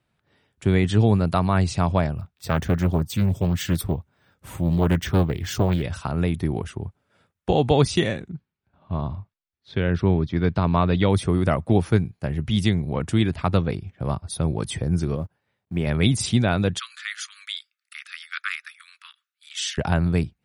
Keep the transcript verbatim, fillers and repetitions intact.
追尾之后呢，大妈也吓坏了，下车之后惊慌失措，抚摸着车尾，双眼含泪对我说：“抱抱歉啊。”虽然说我觉得大妈的要求有点过分，但是毕竟我追了她的尾，是吧？算我全责，勉为其难的张开双臂，给她一个爱的拥抱，以示安慰。